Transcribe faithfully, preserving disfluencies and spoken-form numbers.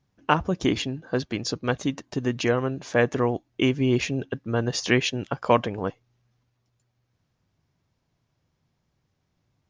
Application has been submitted to the German Federal Aviation Administration accordingly.